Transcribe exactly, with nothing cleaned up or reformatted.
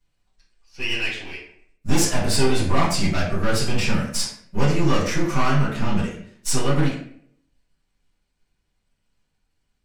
See you next week. This episode is brought to you by Progressive Insurance. Whether you love true crime or comedy, celebrity...